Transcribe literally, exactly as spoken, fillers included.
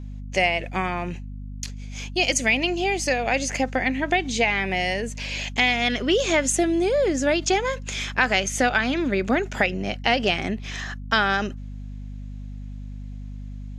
that, um, yeah, it's raining here, so I just kept her in her pajamas. And we have some news, right, Gemma? Okay, so I am reborn pregnant again. Um,